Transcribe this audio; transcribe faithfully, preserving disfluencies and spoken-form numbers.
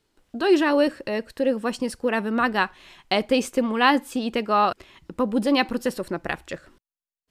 dojrzałych, których właśnie skóra wymaga tej stymulacji i tego pobudzenia procesów naprawczych.